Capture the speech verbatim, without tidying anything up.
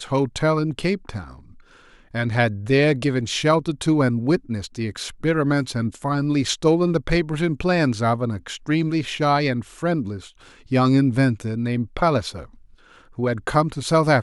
hotel in Cape Town, and had there given shelter to and witnessed the experiments and finally stolen the papers and plans of an extremely shy and friendless young inventor named Palliser, who had come to South Africa